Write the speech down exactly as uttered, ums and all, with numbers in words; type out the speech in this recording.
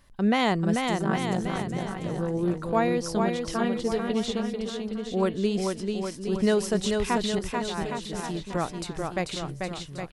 A man must design that will require so much time to the finishing, or at least with no such passion that he brought to perfection.